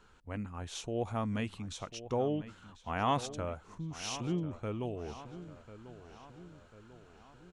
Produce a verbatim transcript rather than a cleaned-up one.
When I saw her making such dole, I asked her who slew her lord.